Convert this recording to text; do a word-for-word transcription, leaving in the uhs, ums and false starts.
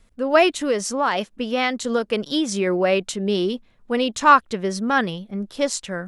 The way to his life began to look an easier way to me when he talked of his money and kissed her.